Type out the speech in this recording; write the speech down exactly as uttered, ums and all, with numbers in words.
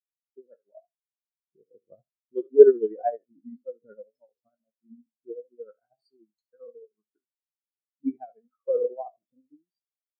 feel like what? Feel like what? Look, literally, I we talk about it all the time. Like we feel like we are absolutely terrible recruiters. We have incredible opportunities,